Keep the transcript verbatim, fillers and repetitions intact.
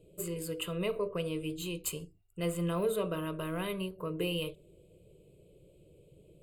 zilizochomekwa kwenye vijiti na zinauzwa barabarani kwa bei ya